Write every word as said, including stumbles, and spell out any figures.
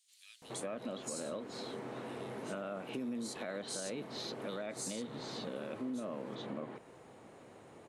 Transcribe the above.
God knows what else. Uh, human parasites, arachnids, uh, who knows?